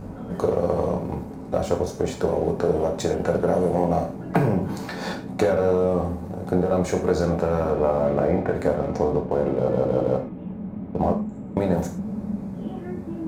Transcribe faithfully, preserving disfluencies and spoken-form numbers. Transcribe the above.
că așa cum spui și tu, a avut accidentări grave, una. Chiar când eram și eu prezent la, la Inter, chiar am fost după el, mine